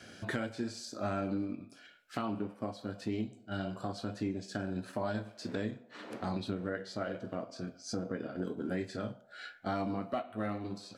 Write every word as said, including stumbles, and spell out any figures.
Curtis, um, founder of Class thirteen. Um, Class thirteen is turning five today, um, so we're very excited about to celebrate that a little bit later. Um, my background